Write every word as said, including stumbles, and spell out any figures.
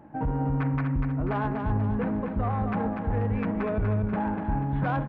A life simple, all so pretty words.